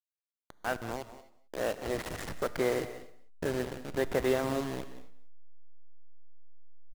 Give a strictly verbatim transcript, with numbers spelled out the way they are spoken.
Ah, no. Eh, es porque eh, requerían un,